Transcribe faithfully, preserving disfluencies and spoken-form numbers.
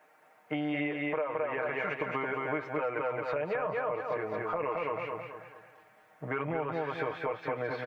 И, правда, я хочу, чтобы вы стали функционером спортивным, хорошим. Вернулось все в спортивный